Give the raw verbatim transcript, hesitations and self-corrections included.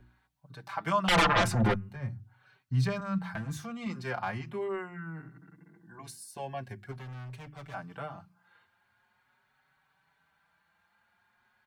이제 다변화라고 말씀드렸는데 이제는 단순히 이제 아이돌로서만 대표되는 케이팝이 아니라